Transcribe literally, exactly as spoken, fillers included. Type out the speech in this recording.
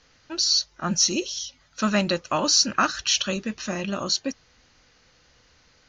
An sich verwendet außen acht Strebepfeiler aus Beton.